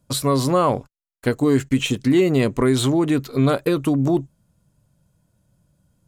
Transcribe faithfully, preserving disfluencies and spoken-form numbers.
ясно знал, какое впечатление производит на эту будто